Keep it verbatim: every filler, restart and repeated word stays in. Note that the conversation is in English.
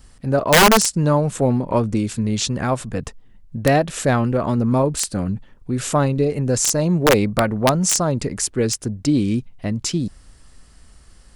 and the oldest known form of the Phoenician alphabet, that found on the milestone, we find it in the same way, but one sign to express the D and T.